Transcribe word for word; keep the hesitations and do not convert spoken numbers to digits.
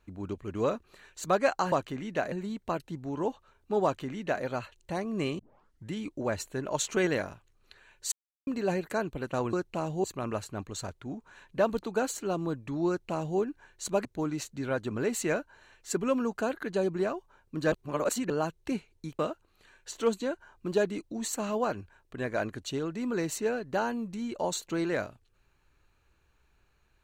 dua ribu dua puluh dua sebagai ahli daerah Parti Buruh mewakili daerah Tangney di Western Australia. Sim dilahirkan pada tahun sembilan belas enam puluh satu dan bertugas selama dua tahun sebagai polis di Raja Malaysia sebelum menukar kerjaya beliau menjadi pengurusi latih I P A, seterusnya menjadi usahawan perniagaan kecil di Malaysia dan di Australia.